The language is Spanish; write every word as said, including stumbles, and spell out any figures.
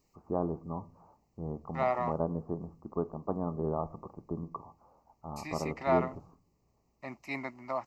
sociales, ¿no? Eh, como, claro. como era en ese, en ese tipo de campaña donde daba soporte técnico uh, sí, para sí, los claro. clientes. Entiendo, entiendo